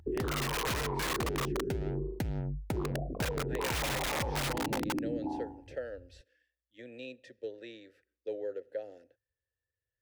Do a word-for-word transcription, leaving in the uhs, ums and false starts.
strongly in no uncertain terms, you need to believe the Word of God.